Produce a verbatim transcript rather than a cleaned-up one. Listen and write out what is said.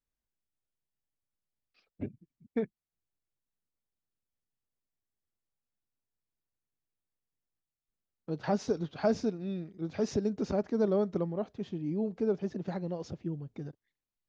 بتحس بتحس ان بتحس ان انت ساعات كده، لو انت لما رحتش اليوم كده بتحس ان في حاجه ناقصه في يومك كده.